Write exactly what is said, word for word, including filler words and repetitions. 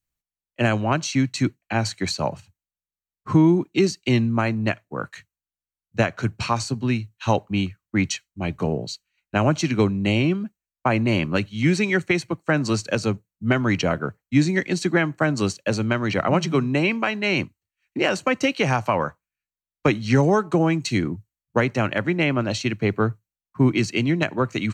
And I want you to ask yourself, who is in my network that could possibly help me reach my goals? And I want you to go name by name, like using your Facebook friends list as a memory jogger, using your Instagram friends list as a memory jogger. I want you to go name by name. And yeah, this might take you a half hour, but you're going to write down every name on that sheet of paper who is in your network that you